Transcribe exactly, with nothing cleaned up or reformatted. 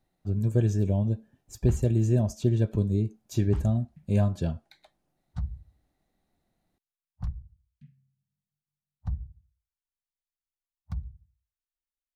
de Nouvelle-Zélande, spécialisé en style japonais, tibétain et indien.